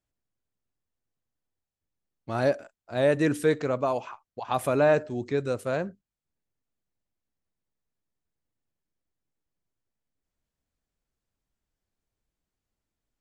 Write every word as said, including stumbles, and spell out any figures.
ما هي هي دي الفكرة بقى، وح... وحفلات وكده، فاهم.